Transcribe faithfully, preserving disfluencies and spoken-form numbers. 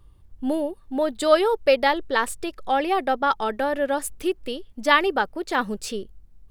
ମୁଁ ମୋ Joyo pedal plastic ଅଳିଆ ଡବା ଅର୍ଡ଼ର୍‌ର ସ୍ଥିତି ଜାଣିବାକୁ ଚାହୁଁଛି ।